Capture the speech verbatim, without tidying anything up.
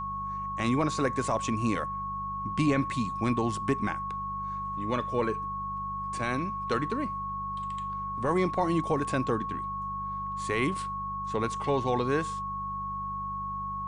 And you want to select this option here, B M P, Windows Bitmap. You want to call it ten thirty-three. Very important you call it ten thirty-three. Save. So let's close all of this.